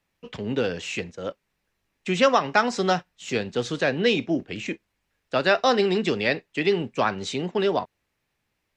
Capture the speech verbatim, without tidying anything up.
同的选择。九仙网当时呢选择是在内部培训，早在二零零九年决定转型互联网